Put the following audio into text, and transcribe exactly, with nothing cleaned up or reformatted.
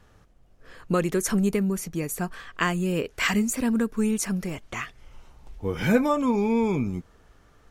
머리도 정리된 모습이어서 아예 다른 사람으로 보일 정도였다. 어, 해마는